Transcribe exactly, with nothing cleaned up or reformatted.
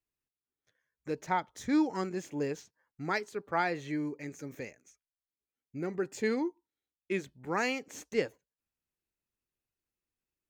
The top two on this list might surprise you and some fans. Number two is Bryant Stith.